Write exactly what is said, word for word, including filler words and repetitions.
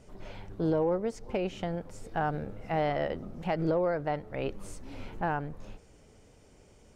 Lower risk patients um, uh, had lower event rates. Um,